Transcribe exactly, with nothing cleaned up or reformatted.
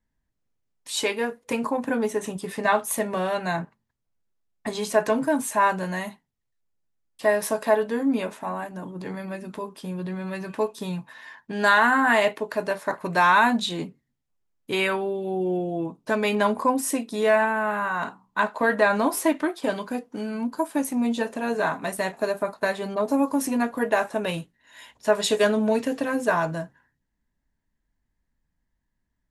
Chega, tem compromisso assim que final de semana a gente tá tão cansada, né? Que aí eu só quero dormir. Eu falo, ai, não, vou dormir mais um pouquinho, vou dormir mais um pouquinho. Na época da faculdade, eu também não conseguia acordar. Não sei por quê, eu nunca, nunca fui assim muito de atrasar, mas na época da faculdade eu não tava conseguindo acordar também. Tava chegando muito atrasada.